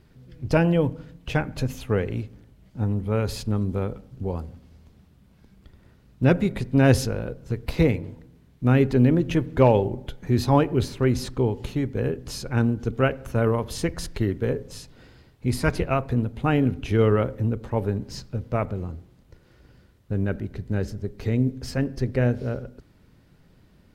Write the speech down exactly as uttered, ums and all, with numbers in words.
Daniel chapter three and verse number one. Nebuchadnezzar the king made an image of gold whose height was threescore cubits and the breadth thereof six cubits. He set it up in the plain of Dura in the province of Babylon. Then Nebuchadnezzar the king sent together